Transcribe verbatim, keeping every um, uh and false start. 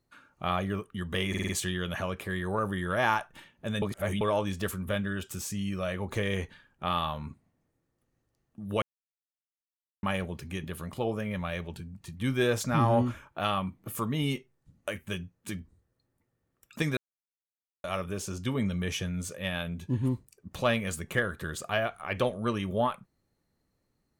uh, your your base or you're in the helicarrier, wherever you're at, and then you go to all these different vendors to see like, okay, um, what am I able to get different clothing? Am I able to, to do this now? Mm-hmm. Um, for me, like the, the thing that out of this is doing the missions and mm-hmm. playing as the characters. I I don't really want